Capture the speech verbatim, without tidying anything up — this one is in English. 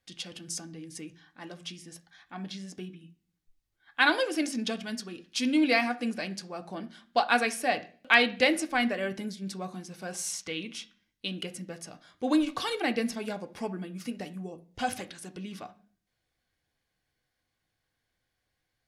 to church on Sunday and say, I love Jesus. I'm a Jesus baby. And I'm not even saying this in a judgmental way. Genuinely, I have things that I need to work on. But as I said, identifying that there are things you need to work on is the first stage in getting better. But when you can't even identify you have a problem and you think that you are perfect as a believer,